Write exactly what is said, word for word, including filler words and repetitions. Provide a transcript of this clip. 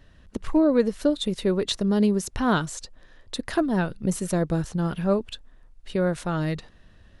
The poor were the filter through which the money was passed, to come out, Missus Arbuthnot hoped, purified.